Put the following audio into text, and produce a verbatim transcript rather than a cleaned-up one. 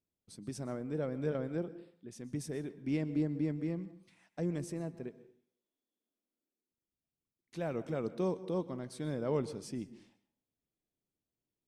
Los empiezan a vender, a vender, a vender, les empieza a ir bien, bien, bien, bien. Hay una escena... Tre... Claro, claro, todo, todo con acciones de la bolsa, sí.